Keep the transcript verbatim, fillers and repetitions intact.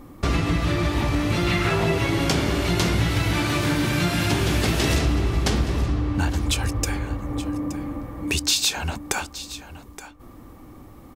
나는 절대, 절대 미치지 않았다.